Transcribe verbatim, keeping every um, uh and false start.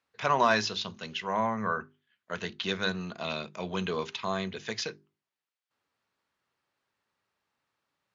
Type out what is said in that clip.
penalized if something's wrong, or are they given a, a window of time to fix it?